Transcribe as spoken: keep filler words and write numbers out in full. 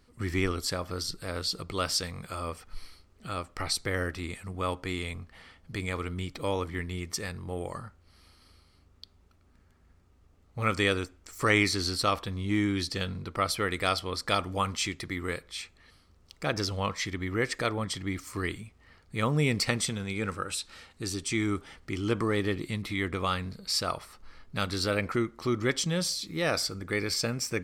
reveal itself as, as a blessing of of prosperity and well-being, being able to meet all of your needs and more. One of the other phrases that's often used in the prosperity gospel is God wants you to be rich. God doesn't want you to be rich. God wants you to be free. The only intention in the universe is that you be liberated into your divine self. Now, does that include richness? Yes, in the greatest sense that